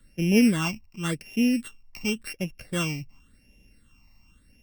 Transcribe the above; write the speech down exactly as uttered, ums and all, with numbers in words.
the moonlight like huge cakes of clay.